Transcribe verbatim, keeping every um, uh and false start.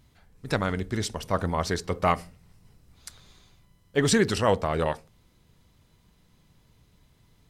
Mitä mä menin Prismasta hakemaan? Siis tota... Eikö silitysrautaa, joo.